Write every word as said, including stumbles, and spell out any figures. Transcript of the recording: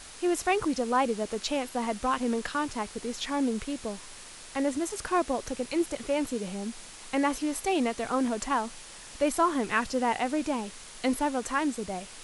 He was frankly delighted at the chance that had brought him in contact with these charming people, and as Missus Carbolt took an instant fancy to him, and as he was staying at their own hotel, they saw him after that every day, and several times a day.